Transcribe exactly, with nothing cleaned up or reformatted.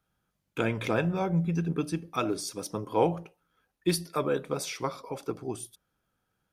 Dein Kleinwagen bietet im Prinzip alles, was man braucht, ist aber etwas schwach auf der Brust.